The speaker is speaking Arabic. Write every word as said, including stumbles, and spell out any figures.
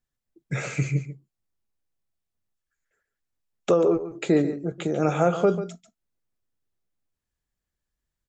طب اوكي اوكي انا هاخد